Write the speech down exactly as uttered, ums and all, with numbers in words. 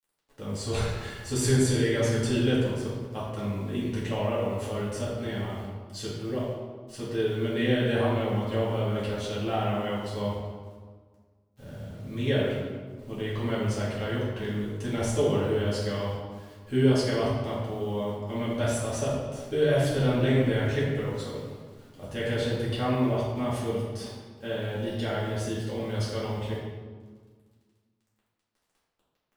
Så, så syns det ganska tydligt också att den inte klarar de förutsättningarna superbra. Så det, men det, det handlar om att jag behöver kanske lära mig också eh, mer. Och det kommer jag väl säkert ha gjort till, till nästa år. Hur jag ska, hur jag ska vattna på ja, men bästa sätt. Efter den längden jag klipper också. Att jag kanske inte kan vattna fullt eh, lika aggressivt om jag ska ha någon klipp.